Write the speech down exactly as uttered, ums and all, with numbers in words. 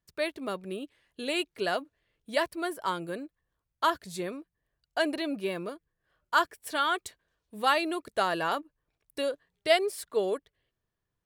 پٮ۪ٹھ مبنی lake club, یتھ منٛز آنگن، اکھ جم، أنٛدرِم گیمہٕ، اکھ ژھرانٛٹھ واینُک تالاب، تہٕ ٹینس کورٹ۔